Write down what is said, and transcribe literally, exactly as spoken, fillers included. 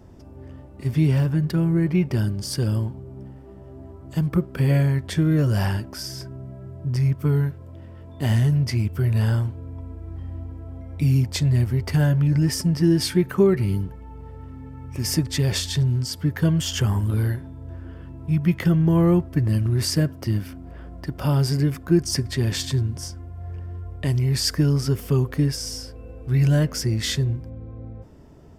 if you haven't already done so, and prepare to relax deeper and deeper now. Each and every time you listen to this recording, the suggestions become stronger. You become more open and receptive to positive, good suggestions, and your skills of focus, relaxation,